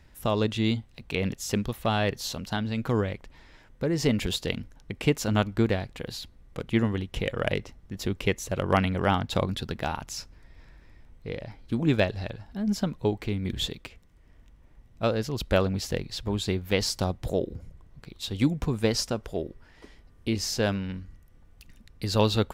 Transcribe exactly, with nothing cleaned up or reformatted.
Mythology, again, it's simplified, it's sometimes incorrect, but it's interesting. The kids are not good actors, but you don't really care, right? The two kids that are running around talking to the guards. Yeah, Jul i Valhall, and some okay music. Oh, there's a little spelling mistake. It's supposed to say Vesterbro. Okay, so Jul på Vesterbro is um is also a